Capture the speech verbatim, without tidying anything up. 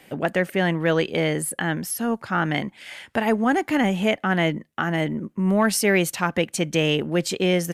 what they're feeling really is um, so common. But I want to kind of hit on a on a more serious topic today, which is the